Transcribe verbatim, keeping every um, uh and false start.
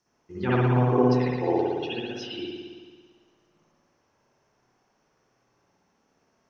連音樂工程部都出一次